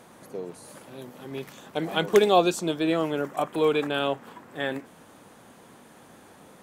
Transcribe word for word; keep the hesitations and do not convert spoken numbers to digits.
those. I, I mean, I'm I'm putting all this in a video. I'm going to upload it now, and